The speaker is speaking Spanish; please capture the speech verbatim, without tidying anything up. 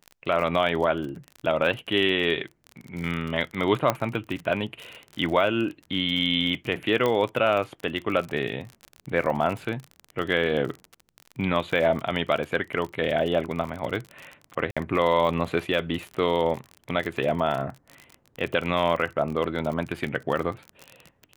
Claro, no, igual. La verdad es que me, me gusta bastante el Titanic. Igual, y prefiero otras películas de, de romance. Creo que, no sé, a, a mi parecer creo que hay algunas mejores. Por ejemplo, no sé si has visto una que se llama Eterno Resplandor de una mente sin recuerdos.